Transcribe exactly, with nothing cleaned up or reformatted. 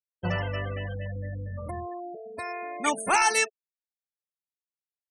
Não fale